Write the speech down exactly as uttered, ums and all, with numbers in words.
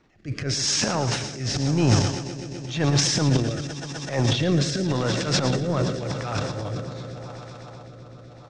Because self is me, Jim Cymbala, and Jim Cymbala doesn't want what God wants.